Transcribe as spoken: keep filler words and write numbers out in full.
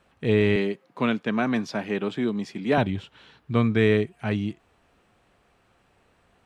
eh, con el tema de mensajeros y domiciliarios, donde hay